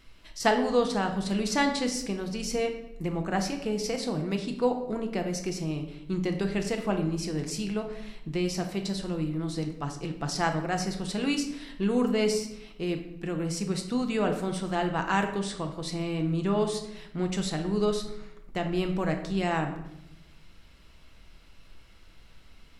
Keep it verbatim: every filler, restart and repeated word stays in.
Saludos a José Luis Sánchez, que nos dice: democracia, ¿qué es eso? En México, única vez que se intentó ejercer fue al inicio del siglo. De esa fecha solo vivimos del pas- el pasado. Gracias, José Luis. Lourdes, eh, Progresivo Estudio, Alfonso de Alba Arcos, Juan José Mirós, muchos saludos. También por aquí a